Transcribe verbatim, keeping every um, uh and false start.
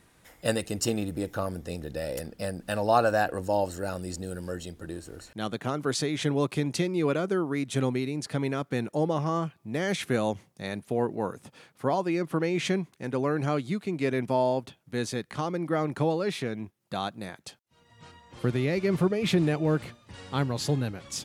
and that continue to be a common theme today. And, and, and a lot of that revolves around these new and emerging producers. Now, the conversation will continue at other regional meetings coming up in Omaha, Nashville, and Fort Worth. For all the information and to learn how you can get involved, visit common ground coalition dot net. For the Ag Information Network, I'm Russell Nimitz.